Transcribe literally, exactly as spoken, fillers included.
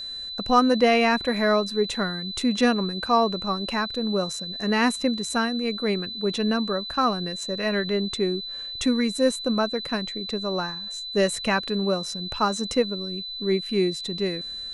Upon the day after Harold's return, two gentlemen called upon Captain Wilson and asked him to sign the agreement which a number of colonists had entered into to resist the mother country to the last. This Captain Wilson positively refused to do.